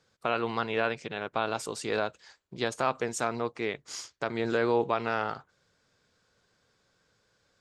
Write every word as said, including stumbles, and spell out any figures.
para la humanidad en general, para la sociedad. Ya estaba pensando que también luego van a